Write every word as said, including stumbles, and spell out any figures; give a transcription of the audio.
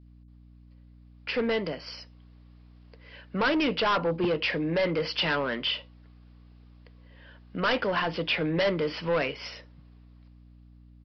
Tremendous. My new job will be a tremendous challenge. Michael has a tremendous voice.